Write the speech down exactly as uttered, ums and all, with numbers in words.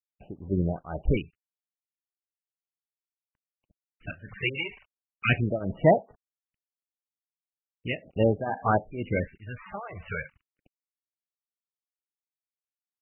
V NET I P. That succeeded. I can go and check. Yep, there's that I P address. Is assigned to it.